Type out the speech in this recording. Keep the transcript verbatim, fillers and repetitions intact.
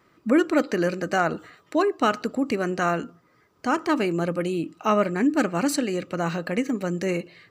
விழுப்புரத்தில் இருந்ததால் போய் பார்த்து கூட்டி வந்தாள். தாத்தாவை மறுபடி அவர் நண்பர் வர சொல்லியிருப்பதாக கடிதம் வந்து